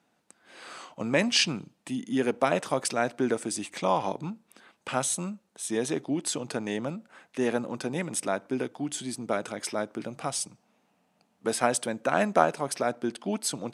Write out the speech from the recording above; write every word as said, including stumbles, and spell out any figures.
Und Menschen, die ihre Beitragsleitbilder für sich klar haben, passen sehr, sehr gut zu Unternehmen, deren Unternehmensleitbilder gut zu diesen Beitragsleitbildern passen. Das heißt, wenn dein Beitragsleitbild gut zum